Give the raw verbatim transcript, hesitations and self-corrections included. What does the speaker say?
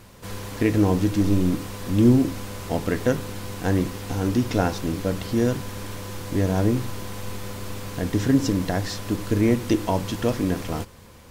create an object using new operator and, it, and the class name. But here we are having a different syntax to create the object of inner class.